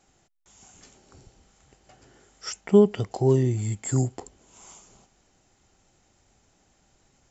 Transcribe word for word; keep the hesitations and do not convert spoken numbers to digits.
что такое ютуб